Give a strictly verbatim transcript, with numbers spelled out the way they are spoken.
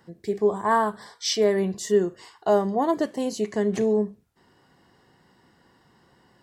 people are sharing too. Um, one of the things you can do